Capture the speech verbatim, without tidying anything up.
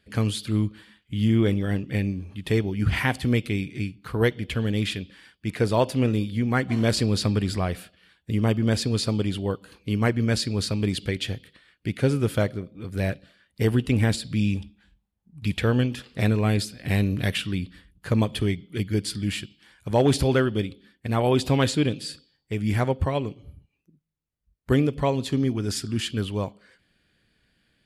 It comes through you and your and your table. You have to make a, a correct determination, because ultimately you might be messing with somebody's life, and you might be messing with somebody's work, and you might be messing with somebody's paycheck. Because of the fact of, of that, everything has to be determined, analyzed, and actually come up to a, a good solution. I've always told everybody, and I've always told my students, if you have a problem, bring the problem to me with a solution as well.